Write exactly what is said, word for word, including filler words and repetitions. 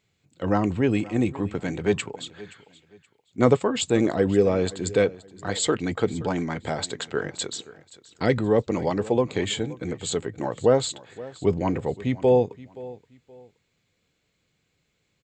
around really any group of individuals. Now, the first thing I realized is that I certainly couldn't blame my past experiences. I grew up in a wonderful location in the Pacific Northwest with wonderful people,